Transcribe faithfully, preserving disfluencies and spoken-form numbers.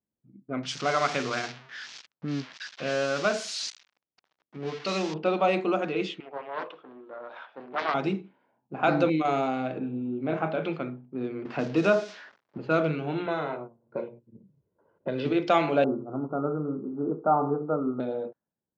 جم شكلها جامعة حلوة يعني. إمم. آآ بس، وابتدوا وابتدوا بقى إيه، كل واحد يعيش مغامراته في ال في الجامعة دي، لحد إمم. أمّا المنحة بتاعتهم كانت متهددة بسبب إن هُم كان كان الGPA بتاعهم قليل، فهُم كان لازم الGPA بتاعهم يفضل